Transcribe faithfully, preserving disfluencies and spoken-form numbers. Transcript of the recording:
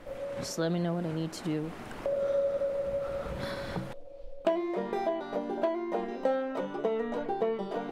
Just let me know what I need to do.